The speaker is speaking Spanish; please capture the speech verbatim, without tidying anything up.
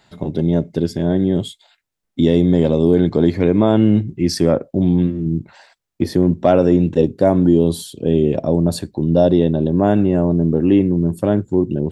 cuando tenía trece años y ahí me gradué en el colegio alemán, hice un, hice un par de intercambios eh, a una secundaria en Alemania, una en Berlín, una en Frankfurt, me